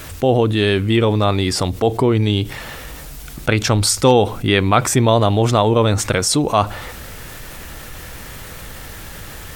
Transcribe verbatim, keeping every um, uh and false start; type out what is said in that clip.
v pohode, vyrovnaný, som pokojný, pričom sto je maximálna možná úroveň stresu a